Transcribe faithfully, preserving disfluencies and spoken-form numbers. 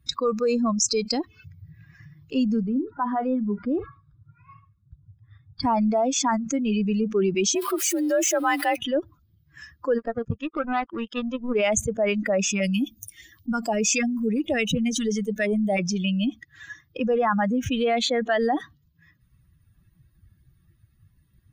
করব এই হোমস্টেটা। এই দুদিন পাহাড়ের বুকে ঠান্ডায় শান্ত নিরিবিলি পরিবেশে খুব সুন্দর সময় কাটলো। কলকাতা থেকে কোনো এক উইকেন্ডে ঘুরে আসতে পারেন কার্শিয়াংয়ে, বা কার্শিয়াং ঘুরে টয় ট্রেনে চলে যেতে পারেন দার্জিলিংয়ে। এবারে আমাদের ফিরে আসার পাল্লা।